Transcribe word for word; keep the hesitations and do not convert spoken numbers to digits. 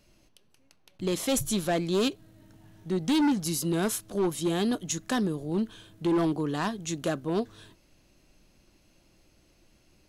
Les festivaliers de deux mille dix-neuf proviennent du Cameroun, de l'Angola, du Gabon,